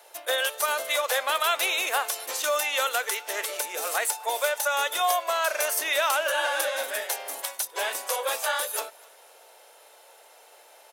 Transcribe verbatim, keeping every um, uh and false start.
El patio de mamá mía se oía la gritería, la escobeta yo marcial. La escobeta yo